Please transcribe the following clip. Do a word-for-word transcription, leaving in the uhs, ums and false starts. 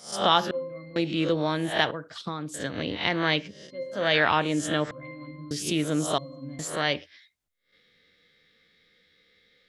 sauces would normally be the ones that were constantly, and like just to let your audience know, for anyone who sees themselves in this, like